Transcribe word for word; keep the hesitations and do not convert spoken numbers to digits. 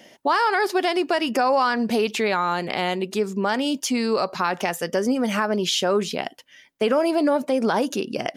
Why on earth would anybody go on Patreon and give money to a podcast that doesn't even have any shows yet? They don't even know if they like it yet.